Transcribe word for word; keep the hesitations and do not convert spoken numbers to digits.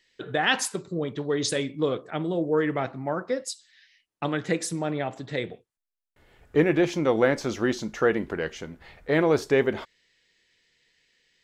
That's the point to where you say, look, I'm a little worried about the markets. I'm going to take some money off the table. In addition to Lance's recent trading prediction, analyst David